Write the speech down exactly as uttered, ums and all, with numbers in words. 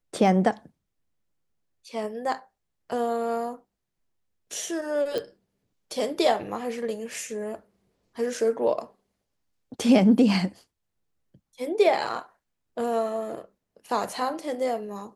甜的。甜的，呃，是甜点吗？还是零食？还是水果？甜点。甜点啊，呃，法餐甜点吗？